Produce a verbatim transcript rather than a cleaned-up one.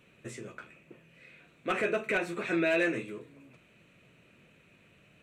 sidoo kale marka dadkaas ku xamaalanayo